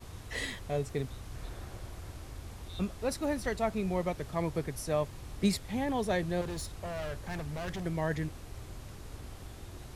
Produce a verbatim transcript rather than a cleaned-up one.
I was kidding. Um, let's go ahead and start talking more about the comic book itself. These panels I've noticed are kind of margin to margin